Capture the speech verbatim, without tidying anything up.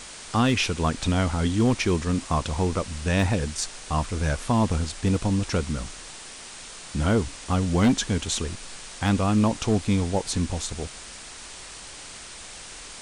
I should like to know how your children are to hold up their heads after their father has been upon the treadmill. No, I won't go to sleep, and I'm not talking of what's impossible.